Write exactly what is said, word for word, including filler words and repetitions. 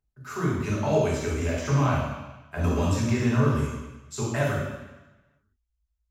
Crew can always go the extra mile, and the ones who get in early, so every